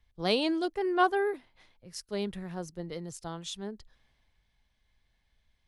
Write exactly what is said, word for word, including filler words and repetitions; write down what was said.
"Plain-looking, mother?" exclaimed her husband in astonishment.